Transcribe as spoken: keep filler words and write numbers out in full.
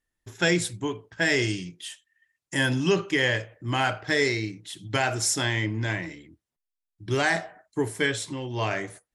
Facebook page and look at my page by the same name, Black Professional Life